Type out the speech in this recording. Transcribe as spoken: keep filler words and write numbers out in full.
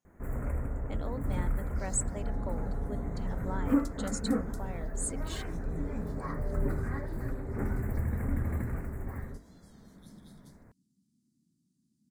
An old man with breastplate of gold wouldn't have lied just to acquire six sheep.